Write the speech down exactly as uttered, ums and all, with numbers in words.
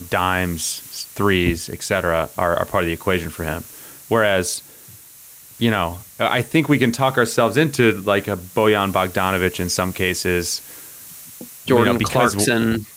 dimes, threes, et cetera, are, are part of the equation for him. Whereas, you know, I think we can talk ourselves into like a Bojan Bogdanovic in some cases. Jordan you know, Clarkson.